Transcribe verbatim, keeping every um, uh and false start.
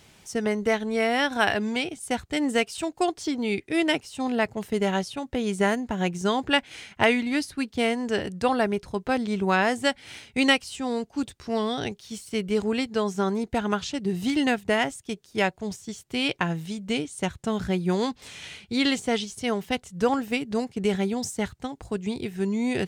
Semaine dernière, mais certaines actions continuent. Une action de la Confédération paysanne, par exemple, a eu lieu ce week-end dans la métropole lilloise. Une action coup de poing qui s'est déroulée dans un hypermarché de Villeneuve-d'Ascq et qui a consisté à vider certains rayons. Il s'agissait en fait d'enlever donc des rayons certains produits venus